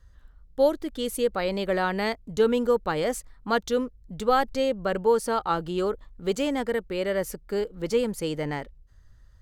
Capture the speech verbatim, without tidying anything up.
போர்த்துகீசிய பயணிகளான Domingo Paes மற்றும் Duarte Barbosa ஆகியோர் விஜயநகரப் பேரரசுக்கு விஜயம் செய்தனர்.